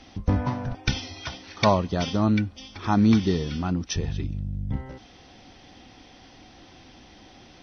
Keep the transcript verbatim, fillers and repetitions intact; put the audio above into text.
کارگردان حمید منوچهری.